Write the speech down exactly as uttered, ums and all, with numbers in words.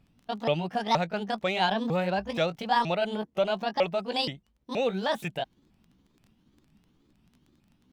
प्रमुख ग्राहकଙ୍କ ପାଇଁ ଆରମ୍ଭ ହେବାକୁ ଯାଉଥିବା ଆମର ନୂତନ ପ୍ରକଳ୍ପକୁ ନେଇ ମୁଁ ଉଲ୍ଲାସିତ।